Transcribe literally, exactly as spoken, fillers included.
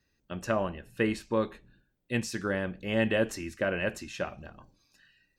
I'm telling you, Facebook, Instagram, and Etsy's got an Etsy shop now.